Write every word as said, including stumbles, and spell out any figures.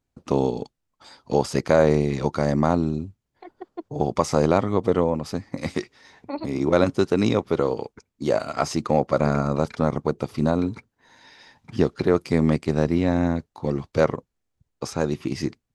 to- o se cae o cae mal o pasa de largo, pero no sé. Igual entretenido, pero ya así como para darte una respuesta final, yo creo que me quedaría con los perros. O sea, es difícil.